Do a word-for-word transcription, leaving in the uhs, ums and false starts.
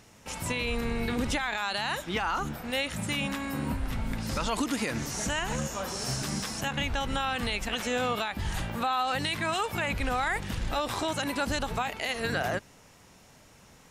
negentien... Dan moet ik het jaar raden, hè? Ja. negentien... Dat is al een goed begin. Zes? Zeg ik dat nou? Nee, ik zeg het heel raar. Wauw, in één keer hoofdrekenen hoor. Oh god, en ik loop de hele dag bij...